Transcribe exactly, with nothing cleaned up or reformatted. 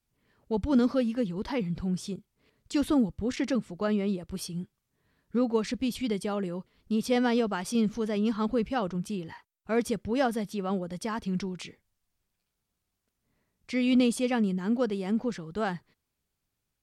我不能和一个犹太人通信，就算我不是政府官员也不行。如果是必须的交流，你千万要把信附在银行汇票中寄来，而且不要再寄往我的家庭住址。至于那些让你难过的严酷手段，